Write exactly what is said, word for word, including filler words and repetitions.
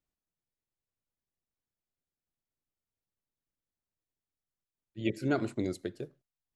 Yatırım yapmış mıydınız peki?